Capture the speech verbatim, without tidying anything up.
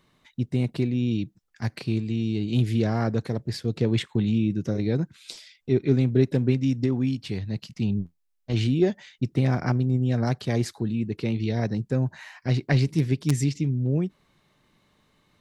e tem aquele, aquele enviado, aquela pessoa que é o escolhido, tá ligado? Eu, eu lembrei também de The Witcher, né? Que tem magia e tem a, a menininha lá que é a escolhida, que é a enviada. Então, a, a gente vê que existe muito